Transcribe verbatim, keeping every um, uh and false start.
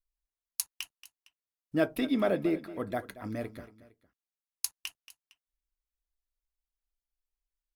Nyathigi mar adek odak Amerka.